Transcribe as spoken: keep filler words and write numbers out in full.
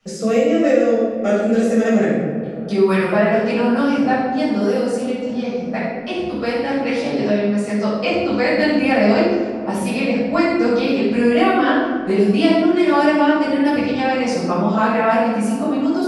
Sueño, pero falta una semana para mí. Qué bueno, para los que no nos están viendo, debo decirles, chiquillas, que están estupendas, regias. Yo también me siento estupenda el día de hoy. Así que les cuento que el programa de los días lunes ahora va a tener una pequeña variación. Vamos a grabar veinticinco minutos.